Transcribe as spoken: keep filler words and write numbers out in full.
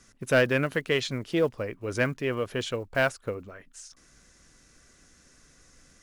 Its identification keel plate was empty of official passcode lights.